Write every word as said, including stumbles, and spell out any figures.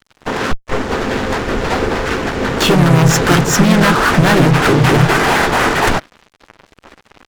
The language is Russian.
Кино о спортсменах на ютубе.